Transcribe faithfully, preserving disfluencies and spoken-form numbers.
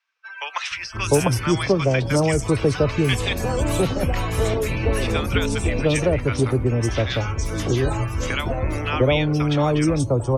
Ou mais fiscalidade, não é prospettar filme. Andrea, să fii pe generic așa. Era un alien sau ceva.